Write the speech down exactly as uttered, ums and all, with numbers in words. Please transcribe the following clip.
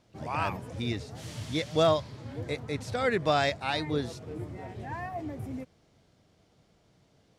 Like, wow. I'm, he is, yeah, well, it, it started by I was